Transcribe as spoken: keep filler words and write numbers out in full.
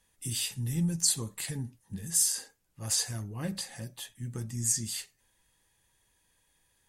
Ich nehme zur Kenntnis, was Herr Whitehead über die sich